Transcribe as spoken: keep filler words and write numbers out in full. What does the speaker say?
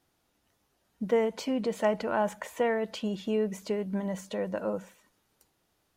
The two decide to ask Sarah T. Hughes to administer the oath.